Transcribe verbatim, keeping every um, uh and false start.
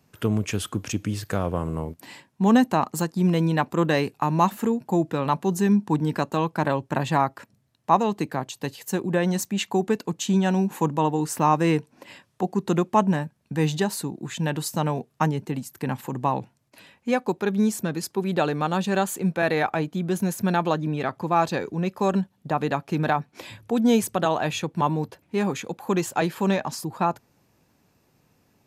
k tomu Česku připískávám. No. Moneta zatím není na prodej a Mafru koupil na podzim podnikatel Karel Pražák. Pavel Tykač teď chce údajně spíš koupit od Číňanů fotbalovou Slávii. Pokud to dopadne, ve Žďasu už nedostanou ani ty lístky na fotbal. Jako první jsme vyspovídali manažera z Impéria í té biznesmena Vladimíra Kováře Unicorn Davida Kimra. Pod něj spadal e-shop Mamut, jehož obchody s iPhony a sluchátky